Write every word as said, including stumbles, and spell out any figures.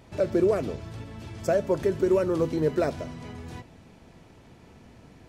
al peruano. ¿Sabes por qué el peruano no tiene plata?